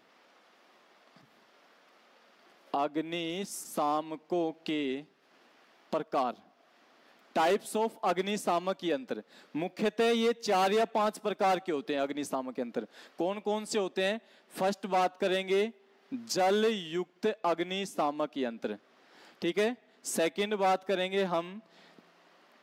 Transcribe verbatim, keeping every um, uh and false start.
अग्निशामकों के प्रकार, types of अग्निशामक यंत्र। मुख्यतः ये चार या पांच प्रकार के होते हैं अग्निशामक यंत्र। कौन कौन से होते हैं? फर्स्ट बात करेंगे जल युक्त अग्निशामक यंत्र, ठीक है। सेकंड बात करेंगे हम